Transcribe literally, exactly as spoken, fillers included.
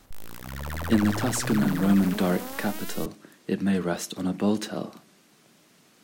In the Tuscan and Roman Doric capital, it may rest on a boltel.